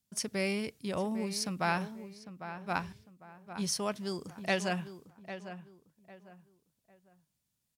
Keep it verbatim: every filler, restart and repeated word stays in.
tilbage i Aarhus, tilbage som bare, Aarhus, som bare var, var i sort-hvid. Altså, altså, altså,